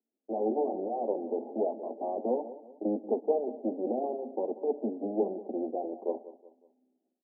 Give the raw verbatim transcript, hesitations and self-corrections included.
La unuan de sia papado li komponis jubileon por po tujuan triuganko.